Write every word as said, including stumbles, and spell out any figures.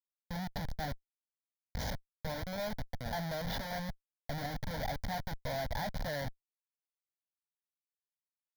emotionally, emotionally, I tell people, like, I've heard